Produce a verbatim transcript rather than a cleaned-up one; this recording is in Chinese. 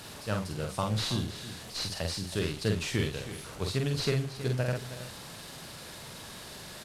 这样子的方式是才是最正确的。我这边先跟大家